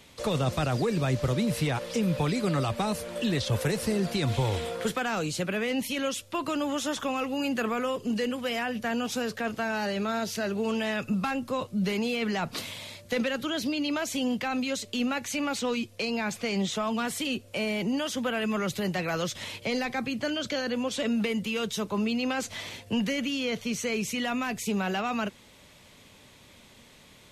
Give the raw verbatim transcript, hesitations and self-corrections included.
Coda para Huelva y provincia en Polígono La Paz les ofrece el tiempo. Pues para hoy se prevén cielos poco nubosos con algún intervalo de nube alta. No se descarta además algún eh, banco de niebla. Temperaturas mínimas sin cambios y máximas hoy en ascenso. Aún así, eh, no superaremos los treinta grados. En la capital nos quedaremos en veintiocho con mínimas de dieciséis y la máxima la va a marcar